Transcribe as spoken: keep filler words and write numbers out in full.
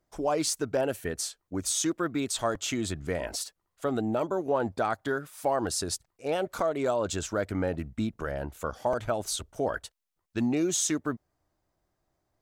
twice the benefits with SuperBeets Heart Chews Advanced. From the number one doctor, pharmacist, and cardiologist recommended beet brand for heart health support, the new Super